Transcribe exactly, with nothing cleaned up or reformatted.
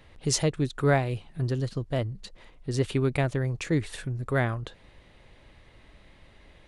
His head was grey and a little bent, as if he were gathering truth from the ground.